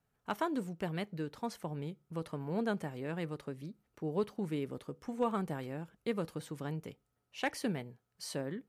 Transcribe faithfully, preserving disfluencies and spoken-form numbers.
afin de vous permettre de transformer votre monde intérieur et votre vie pour retrouver votre pouvoir intérieur et votre souveraineté. Chaque semaine, seul